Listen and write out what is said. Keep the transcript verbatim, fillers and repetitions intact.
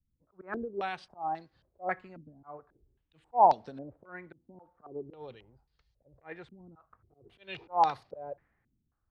We ended last time talking about default and inferring default probabilities. And I just want to finish off that